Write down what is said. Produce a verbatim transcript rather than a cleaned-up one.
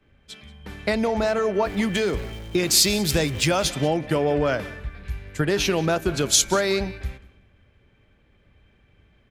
And no matter what you do, it seems they just won't go away. Traditional methods of spraying,